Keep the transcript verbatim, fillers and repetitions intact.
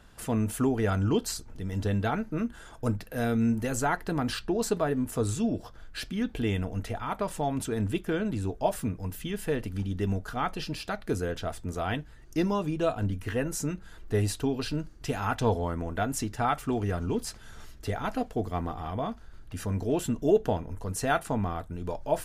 von Florian Lutz, dem Intendanten, und ähm, der sagte, man stoße bei dem Versuch, Spielpläne und Theaterformen zu entwickeln, die so offen und vielfältig wie die demokratischen Stadtgesellschaften seien, immer wieder an die Grenzen der historischen Theaterräume. Und dann Zitat Florian Lutz: Theaterprogramme aber, die von großen Opern und Konzertformaten über oft